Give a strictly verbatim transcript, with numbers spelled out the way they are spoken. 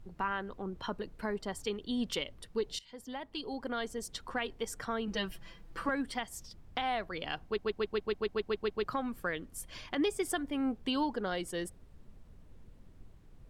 ban on public protest in Egypt, which has led the organisers to create this kind of protest area with, with, with, with, with, with, with, with, with conference. And this is something the organisers